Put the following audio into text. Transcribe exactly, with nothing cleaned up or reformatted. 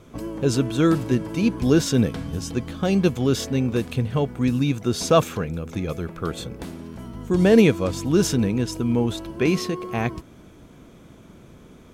has observed that deep listening is the kind of listening that can help relieve the suffering of the other person. For many of us, listening is the most basic act